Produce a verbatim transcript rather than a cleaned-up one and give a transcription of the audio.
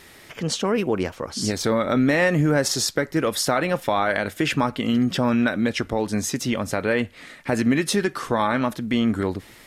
Can story, what do you have for us? Yeah, so a man who has suspected of starting a fire at a fish market in Incheon Metropolitan City on Saturday has admitted to the crime after being grilled.